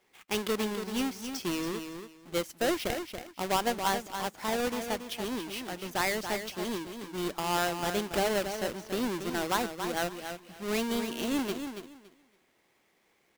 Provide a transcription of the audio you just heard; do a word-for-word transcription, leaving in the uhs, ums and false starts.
and getting used to this version. A lot of us, our priorities have changed, our desires have changed. We are letting go of certain things in our life. We are bringing in